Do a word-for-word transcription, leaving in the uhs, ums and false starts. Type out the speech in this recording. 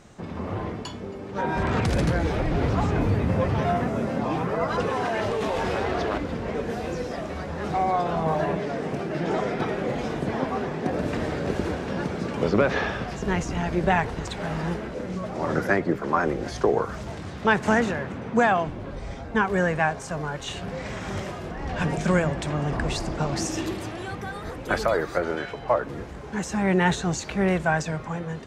Elizabeth. It's nice to have you back, Mister President. I wanted to thank you for minding the store. My pleasure. Well, not really that so much. I'm thrilled to relinquish the post. I saw your presidential pardon. I saw your national security advisor appointment.